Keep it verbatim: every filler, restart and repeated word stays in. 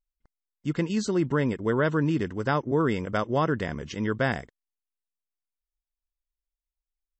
You can easily bring it wherever needed without worrying about water damage in your bag.